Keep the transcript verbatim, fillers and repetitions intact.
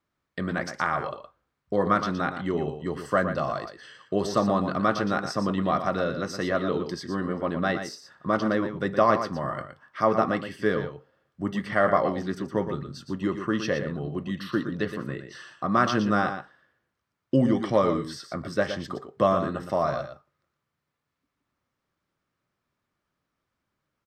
in the next hour. Or imagine that your your friend died, or someone. Imagine that someone you might have had a. Let's say you had a little disagreement with one of your mates. Imagine they they died tomorrow. How would that make you feel? Would you care about all these little problems? Would you appreciate them more? Would you treat them differently? Imagine that all your clothes and possessions got burnt in a fire.